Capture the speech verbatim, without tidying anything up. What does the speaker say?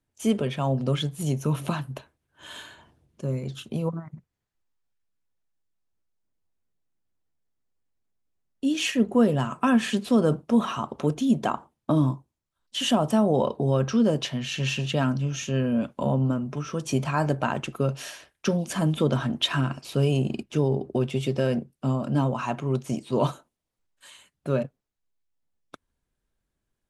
基本上我们都是自己做饭的。对，因为一是贵啦，二是做的不好，不地道。嗯，至少在我我住的城市是这样，就是我们不说其他的吧，这个中餐做的很差，所以就我就觉得，呃，那我还不如自己做。对，